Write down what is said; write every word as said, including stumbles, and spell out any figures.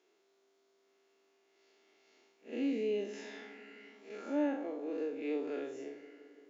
привет какая погода в белгороде